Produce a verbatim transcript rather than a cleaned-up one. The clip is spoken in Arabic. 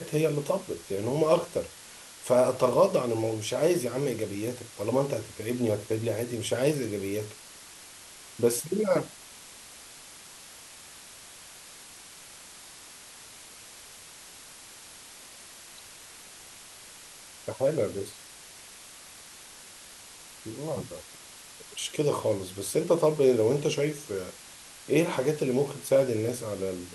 هي اللي طبت لان هم اكتر. فاتغاضى عن الموضوع، مش عايز يا عم ايجابياتك، طالما انت هتتعبني وهتتعب لي عادي، مش عايز ايجابياتك. بس لا. استحالة بس. لا لا، مش كده خالص. بس انت طب لو انت شايف ايه الحاجات اللي ممكن تساعد الناس على